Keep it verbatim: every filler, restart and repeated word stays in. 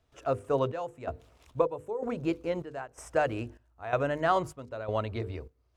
of Philadelphia. But before we get into that study, I have an announcement that I want to give you.